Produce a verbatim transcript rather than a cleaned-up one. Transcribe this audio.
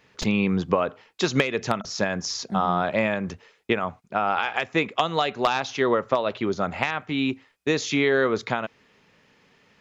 teams, but just made a ton of sense. Mm-hmm. Uh, and, you know, uh, I, I think unlike last year where it felt like he was unhappy, this year it was kind of